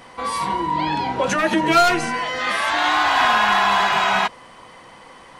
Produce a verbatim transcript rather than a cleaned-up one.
What do you reckon, guys?